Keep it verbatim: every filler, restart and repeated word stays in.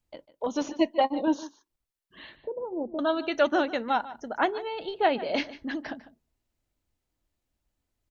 おすすめってあります？これはもう大人向けって大人向けど、まあ、ちょっとアニメ以外で、なんか、